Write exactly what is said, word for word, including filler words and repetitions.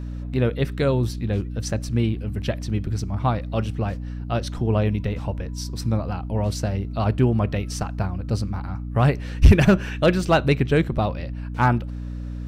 You know, if girls, you know, have said to me and rejected me because of my height, I'll just be like, oh, it's cool, I only date hobbits, or something like that. Or I'll say, oh, I do all my dates sat down, it doesn't matter, right? You know, I'll just like make a joke about it. And